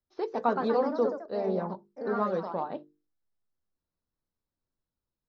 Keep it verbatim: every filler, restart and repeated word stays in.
약간 이런 쪽의 영, 음악을 좋아해?